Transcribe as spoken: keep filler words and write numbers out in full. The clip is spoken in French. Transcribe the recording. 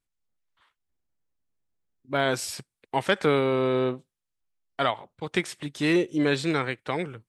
Bah, c'est- en fait, euh, alors, pour t'expliquer, imagine un rectangle.